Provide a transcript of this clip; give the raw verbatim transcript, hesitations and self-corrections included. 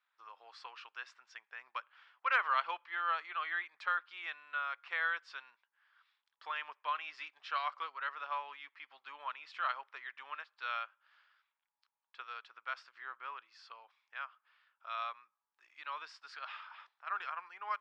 the whole social distancing thing. But whatever. I hope you're uh, you know you're eating turkey and uh, carrots and playing with bunnies, eating chocolate, whatever the hell you people do on Easter. I hope that you're doing it uh, to the to the best of your abilities. So yeah, um, you know this this uh, I don't I don't you know what